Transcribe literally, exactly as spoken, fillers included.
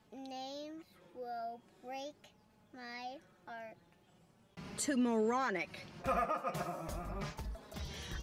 names will break my heart. To moronic.